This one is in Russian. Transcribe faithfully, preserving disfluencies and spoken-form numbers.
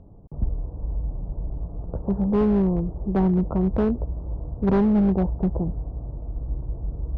К сожалению, данный контент временно недоступен.